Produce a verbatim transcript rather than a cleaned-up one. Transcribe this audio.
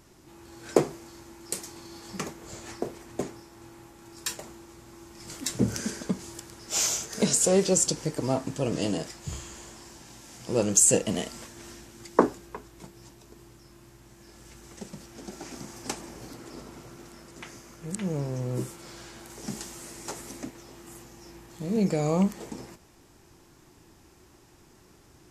Say just to pick them up and put them in it. Let them sit in it. Ooh. There you go.